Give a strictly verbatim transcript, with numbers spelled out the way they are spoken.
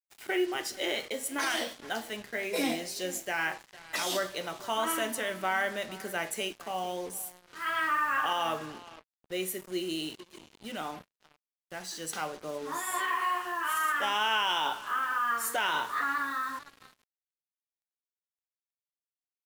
pretty much it. It's not nothing crazy. It's just that I work in a call center environment because I take calls. Um, basically, you know, that's just how it goes. Stop. Stop.